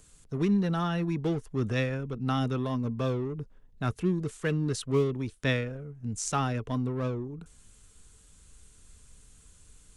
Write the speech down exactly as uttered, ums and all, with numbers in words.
The wind and I, we both were there, but neither long abode. Now through the friendless world we fare, and sigh upon the road.